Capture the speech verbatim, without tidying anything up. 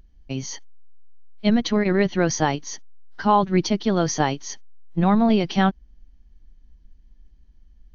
Immature erythrocytes, called reticulocytes, normally account